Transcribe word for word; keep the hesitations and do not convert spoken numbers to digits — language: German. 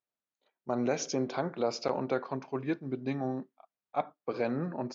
Man lässt den Tanklaster unter kontrollierten Bedingungen abbrennen und